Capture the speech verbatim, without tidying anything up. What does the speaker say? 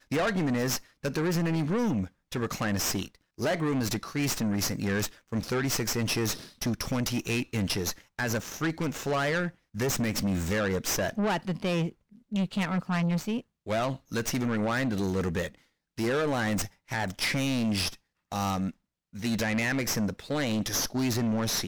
The argument is that there isn't any room to recline a seat. Legroom has decreased in recent years from thirty-six inches to twenty-eight inches. As a frequent flyer, this makes me very upset. What, that they you can't recline your seat? Well, let's even rewind it a little bit. The airlines have changed um, the dynamics in the plane to squeeze in more seats.